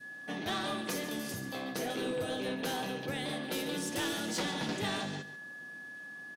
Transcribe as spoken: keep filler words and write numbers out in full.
Mountains, tell the world about a brand new style. Shine down.